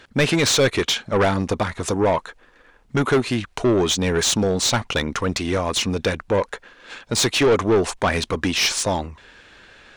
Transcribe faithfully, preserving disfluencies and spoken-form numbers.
Making a circuit around the back of the rock, Mukoki paused near a small sapling twenty yards from the dead buck and secured Wolf by his babiche thong.